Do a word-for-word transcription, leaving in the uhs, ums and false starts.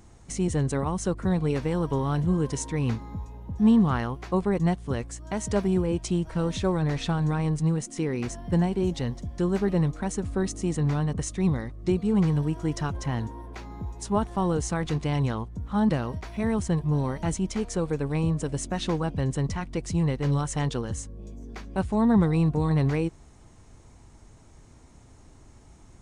seasons are also currently available on Hulu to stream. Meanwhile, over at Netflix, S W A T co-showrunner Sean Ryan's newest series, The Night Agent, delivered an impressive first-season run at the streamer, debuting in the weekly top ten. SWAT follows Sergeant Daniel Hondo Harrelson Moore as he takes over the reins of the Special Weapons and Tactics Unit in Los Angeles. A former Marine born and raised